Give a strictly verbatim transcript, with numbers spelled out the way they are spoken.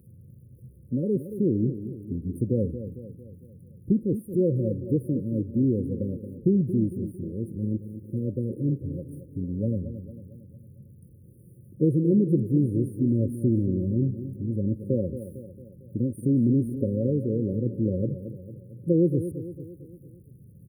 And that is true even today. People still have different ideas about who Jesus is and how that impacts human life. There's an image of Jesus you may have seen online. He's on a cross. You don't see many stars or a lot of blood. There is a